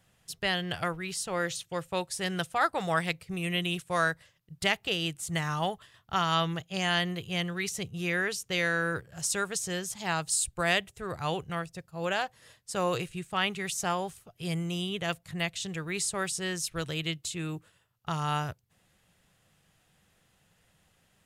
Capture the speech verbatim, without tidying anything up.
It's been a resource for folks in the Fargo-Moorhead community for decades now. Um, and in recent years, their services have spread throughout North Dakota. So if you find yourself in need of connection to resources related to uh,